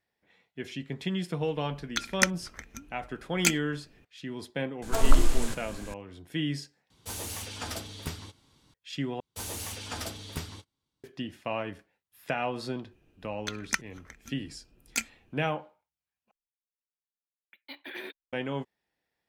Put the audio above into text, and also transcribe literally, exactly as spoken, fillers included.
If she continues to hold on to these funds, after twenty years, she will spend over eighty-four thousand dollars in fees. She will have fifty-five thousand dollars in fees. Now, I know